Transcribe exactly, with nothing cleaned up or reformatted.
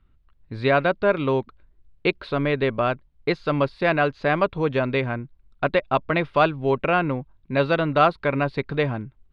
ਜ਼ਿਆਦਾਤਰ ਲੋਕ ਇੱਕ ਸਮੇਂ ਦੇ ਬਾਅਦ ਇਸ ਸਮੱਸਿਆ ਨਾਲ ਸਹਿਮਤ ਹੋ ਜਾਂਦੇ ਹਨ ਅਤੇ ਆਪਣੇ ਫਲ ਵੋਟਰਾਂ ਨੂੰ ਨਜ਼ਰਅੰਦਾਜ਼ ਕਰਨਾ ਸਿੱਖਦੇ ਹਨ।